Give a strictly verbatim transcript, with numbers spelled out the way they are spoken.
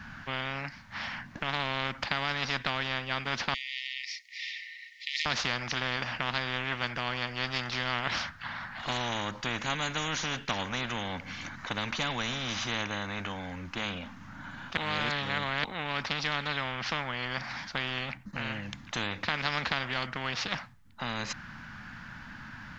嗯，然后台湾那些导演杨德昌、少贤之类的，然后还有日本导演岩井俊二。哦，对，他们都是导那种可能偏文艺一些的那种电影。对，然后我挺喜欢那种氛围的，所以嗯，对，看他们看的比较多一些。嗯。